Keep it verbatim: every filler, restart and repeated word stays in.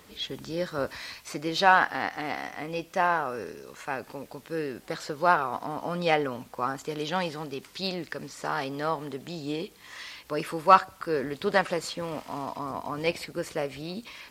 Je veux dire, euh, c'est déjà un, un, un état euh, enfin, qu'on, qu'on peut percevoir en, en y allant, quoi. C'est-à-dire les gens, ils ont des piles comme ça, énormes, de billets. Bon, il faut voir que le taux d'inflation en, en, en ex-Yougoslavie